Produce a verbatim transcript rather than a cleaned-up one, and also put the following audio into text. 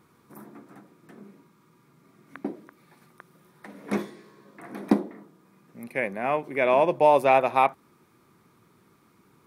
Okay, now we got all the balls out of the hopper.